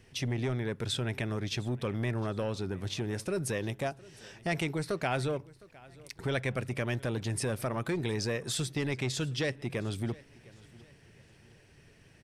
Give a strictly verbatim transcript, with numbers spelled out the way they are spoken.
dieci milioni le persone che hanno ricevuto almeno una dose del vaccino di AstraZeneca, e anche in questo caso quella che è praticamente l'agenzia del farmaco inglese sostiene che i soggetti che hanno sviluppato